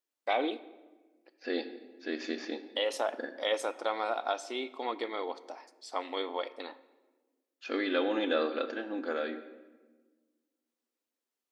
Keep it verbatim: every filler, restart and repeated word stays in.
Gaby. Sí, sí, sí, sí. Esa, esa trama así como que me gusta, son muy buenas. Yo vi la uno y la dos, la tres nunca la vi.